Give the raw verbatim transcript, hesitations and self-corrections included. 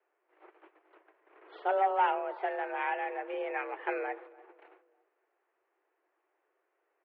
صلى الله وسلم على نبينا محمد